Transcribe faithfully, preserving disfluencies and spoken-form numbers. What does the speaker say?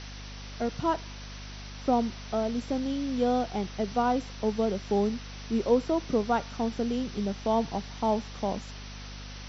apart from a listening ear and advice over the phone we also provide counselling in the form of house calls